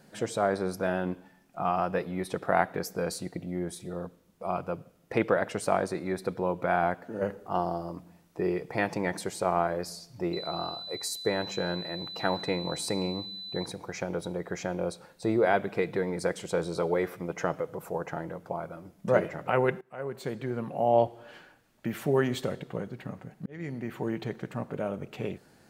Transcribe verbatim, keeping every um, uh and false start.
Exercises then uh, that you use to practice this, you could use your uh, the paper exercise that you use to blow back, um, the panting exercise, the uh, expansion and counting or singing, doing some crescendos and decrescendos. So you advocate doing these exercises away from the trumpet before trying to apply them to right. the trumpet. I would, I would say do them all before you start to play the trumpet, maybe even before you take the trumpet out of the case.